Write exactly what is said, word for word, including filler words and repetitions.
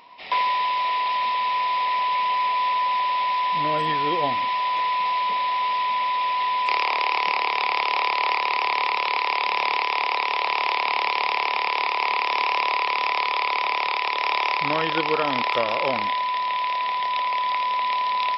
ノイズオン。ノイズブランカーオン。